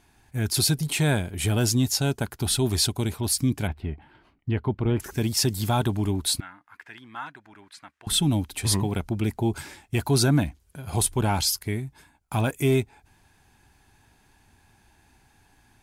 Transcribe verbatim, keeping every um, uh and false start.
Co se týče železnice, tak to jsou vysokorychlostní trati. Jako projekt, který se dívá do budoucna a který má do budoucna posunout Českou hmm. republiku jako zemi hospodářsky, ale i